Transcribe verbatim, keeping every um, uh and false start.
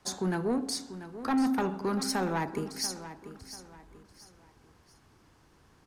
coneguts com a falcons selvàtics.